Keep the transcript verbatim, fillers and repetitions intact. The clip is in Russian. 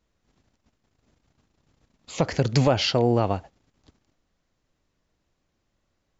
фактор два шалава